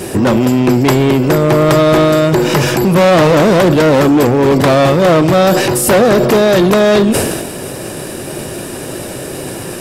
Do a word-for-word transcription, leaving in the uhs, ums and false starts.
నమ్మినా వారముగామ సకల